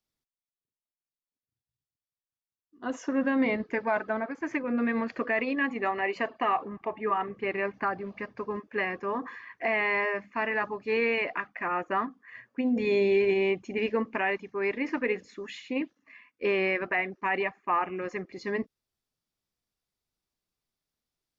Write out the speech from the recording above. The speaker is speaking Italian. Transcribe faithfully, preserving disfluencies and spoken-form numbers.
Assolutamente, guarda, una cosa secondo me molto carina, ti do una ricetta un po' più ampia in realtà di un piatto completo, è fare la poké a casa, quindi ti devi comprare tipo il riso per il sushi e vabbè impari a farlo semplicemente.